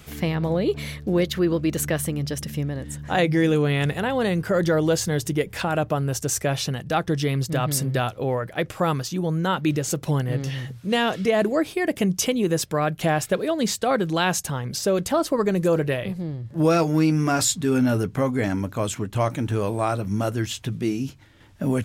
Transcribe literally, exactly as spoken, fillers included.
family, which we will be discussing in just a few minutes. I agree, Luann, and I want to encourage our listeners to get caught up on this discussion at d r james dobson dot org. Mm-hmm. I promise you will not be disappointed. Mm-hmm. Now, Dad, we're here to continue this broadcast that we only started last time, so tell us where we're going to go today. Mm-hmm. Well, we must do another program because we're talking to a lot of mothers-to-be, and we're